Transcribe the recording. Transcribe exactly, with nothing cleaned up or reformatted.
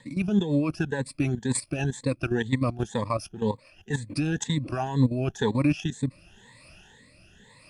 Even the water that's being dispensed at the Rahima Moosa Hospital is dirty brown water. What is she supposed